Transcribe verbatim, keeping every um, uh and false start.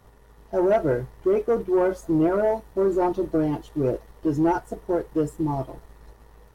However, Draco Dwarf's narrow horizontal branch width does not support this model.